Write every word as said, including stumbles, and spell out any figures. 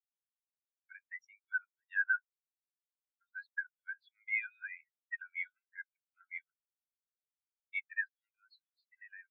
cuarenta y cinco de la mañana nos despertó el zumbido de, del avión, reportó un avión, y tres bombazos en el aeropuerto.